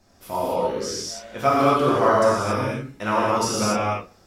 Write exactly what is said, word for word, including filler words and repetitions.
followers. If I'm going through a hard time and I want to post about